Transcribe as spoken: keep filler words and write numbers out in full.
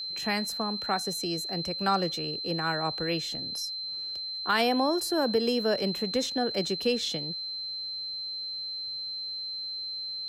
transform processes and technology in our operations. I am also a believer in traditional education